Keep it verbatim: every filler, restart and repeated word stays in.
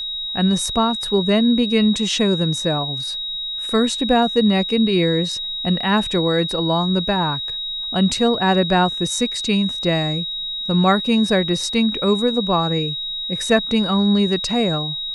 and the spots will then begin to show themselves, first about the neck and ears, and afterwards along the back, until at about the sixteenth day the markings are distinct over the body, excepting only the tail,